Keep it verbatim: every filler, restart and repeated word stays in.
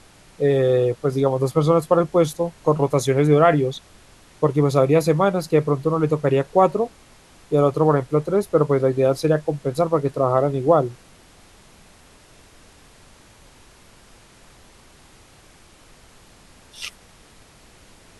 eh, pues digamos dos personas para el puesto con rotaciones de horarios, porque pues habría semanas que de pronto no le tocaría cuatro y al otro por ejemplo tres, pero pues la idea sería compensar para que trabajaran igual.